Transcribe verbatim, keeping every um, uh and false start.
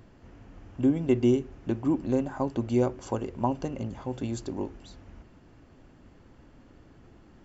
during the day the group learnt how to gear up for the mountain and how to use the ropes